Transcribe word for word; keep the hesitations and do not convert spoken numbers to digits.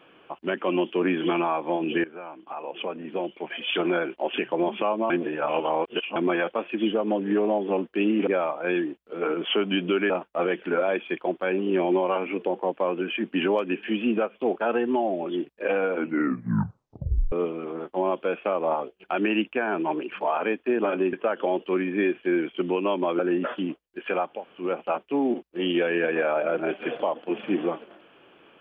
mais qu'on autorise maintenant à vendre des armes, alors soi-disant professionnelles. On sait comment ça marche. Il n'y a pas suffisamment de violence dans le pays. Là, et, euh, ceux du de l'État, avec le I C E et compagnie, on en rajoute encore par-dessus. Puis je vois des fusils d'assaut, carrément. Euh, euh, comment on appelle ça, là, américains. Non, mais il faut arrêter, là, l'État qui a autorisé ce, ce bonhomme à aller ici. C'est la porte ouverte à tout. Et, et, et, et, c'est pas possible, hein.